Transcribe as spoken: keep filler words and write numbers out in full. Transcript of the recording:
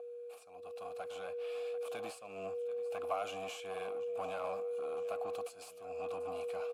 chcelo do toho, takže vtedy som tak vážnejšie poňal takúto cestu hudobníka.